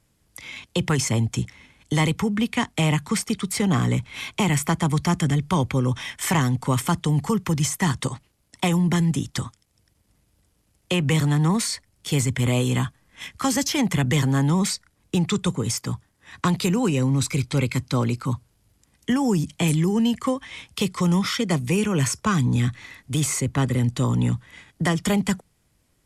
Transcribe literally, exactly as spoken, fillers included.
E poi senti, la Repubblica era costituzionale, era stata votata dal popolo, Franco ha fatto un colpo di Stato, è un bandito. E Bernanos? Chiese Pereira. Cosa c'entra Bernanos in tutto questo? Anche lui è uno scrittore cattolico. Lui è l'unico che conosce davvero la Spagna, disse padre Antonio. Dal trentaquattro